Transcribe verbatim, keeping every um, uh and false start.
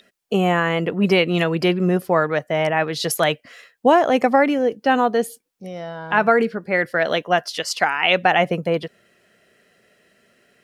And we did, you know, we did move forward with it. I was just like, what? Like, I've already like, done all this. Yeah. I've already prepared for it. Like, let's just try. But I think they just